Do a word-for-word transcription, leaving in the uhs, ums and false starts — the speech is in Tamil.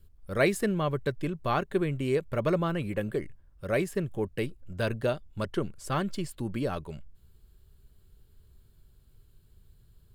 ரைஸென் மாவட்டத்தில் பார்க்க வேண்டிய பிரபலமான இடங்கள் ரைஸென் கோட்டை, தர்கா மற்றும் சாஞ்சி ஸ்தூபி ஆகும்.